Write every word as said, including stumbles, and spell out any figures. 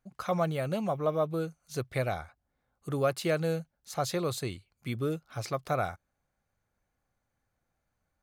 खामानियानो माब्लाबाबो जोबफेरा, रुवाथियानो सासेल'सै बिबो हास्लाबथारा।